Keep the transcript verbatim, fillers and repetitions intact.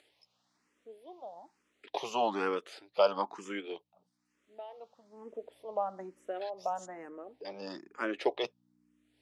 Kuzu mu? Kuzu oluyor evet. Galiba kuzuydu. Ben de kuzunun kokusunu ben de hiç sevmem. Ben de yemem. Yani hani çok et